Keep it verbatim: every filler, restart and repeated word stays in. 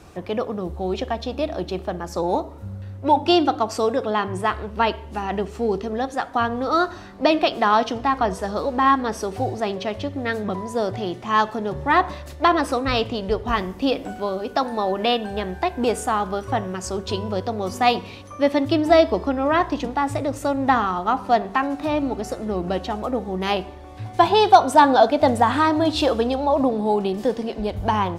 được cái độ nổi khối cho các chi tiết ở trên phần mã số. Bộ kim và cọc số được làm dạng vạch và được phủ thêm lớp dạ quang nữa. Bên cạnh đó chúng ta còn sở hữu ba mã số phụ dành cho chức năng bấm giờ thể thao chronograph. Ba mã số này thì được hoàn thiện với tông màu đen nhằm tách biệt so với phần mã số chính với tông màu xanh. Về phần kim dây của chronograph thì chúng ta sẽ được sơn đỏ, góp phần tăng thêm một cái sự nổi bật trong mẫu đồng hồ này. Và hy vọng rằng ở cái tầm giá hai mươi triệu với những mẫu đồng hồ đến từ thương hiệu Nhật Bản